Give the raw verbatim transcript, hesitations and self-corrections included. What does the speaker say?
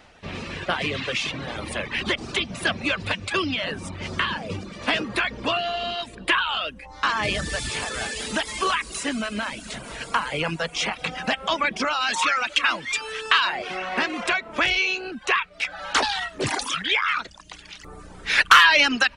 I am the Schnauzer that digs up your petunias. I am Dark Wolf Dog. I am the terror that blacks in the night. I am the check that overdraws your account. I am Darkwing Duck. I am the